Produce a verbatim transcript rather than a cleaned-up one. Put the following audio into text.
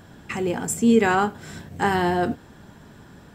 مرحلة قصيرة. آه